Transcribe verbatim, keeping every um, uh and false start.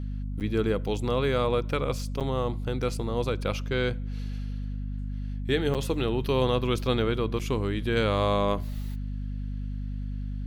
videli a poznali, ale teraz to má Henderson naozaj ťažké. Je mi ho osobne ľúto, na druhej strane vedel, do čoho ide a